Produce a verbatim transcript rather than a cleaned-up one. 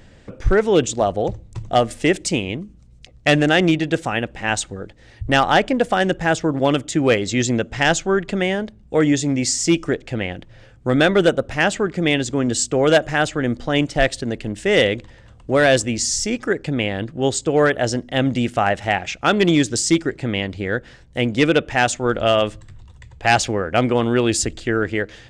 A privilege level of fifteen, and then I need to define a password. Now I can define the password one of two ways, using the password command or using the secret command. Remember that the password command is going to store that password in plain text in the config, whereas the secret command will store it as an M D five hash. I'm going to use the secret command here and give it a password of password. I'm going really secure here.